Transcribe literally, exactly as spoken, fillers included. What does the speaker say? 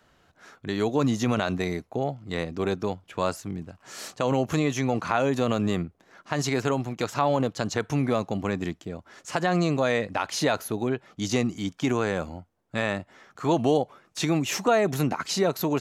우리 요건 잊으면 안 되겠고, 예, 노래도 좋았습니다. 자, 오늘 오프닝의 주인공 가을전어님, 한식의 새로운 품격 사원원 협찬 제품 교환권 보내드릴게요. 사장님과의 낚시 약속을 이젠 잊기로 해요. 예, 그거 뭐 지금 휴가에 무슨 낚시 약속을